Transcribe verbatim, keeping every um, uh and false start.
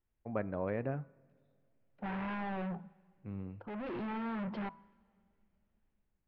ông bà nội ở đó. Wow, Ừ. thú vị nha. Trời